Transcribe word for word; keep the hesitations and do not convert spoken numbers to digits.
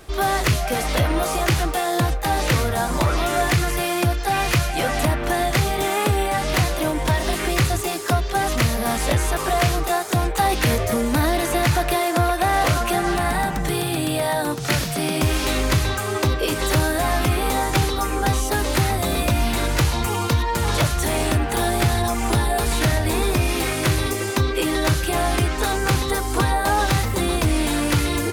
Que estemos siempre en pelotas, por amor volvernos idiotas. Yo te pediría que entre un par de pizzas y copas me hagas esa pregunta tonta y que tu madre sepa que hay boda. Porque me he pillado por ti y todavía ningún beso te di. Yo estoy dentro, ya no puedo salir, y lo que ahorita no te puedo decir.